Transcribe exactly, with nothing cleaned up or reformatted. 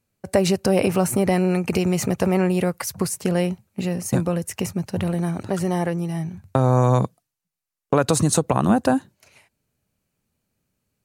Takže to je i vlastně den, kdy my jsme to minulý rok spustili, že symbolicky jsme to dali na Mezinárodní den. Uh, letos něco plánujete?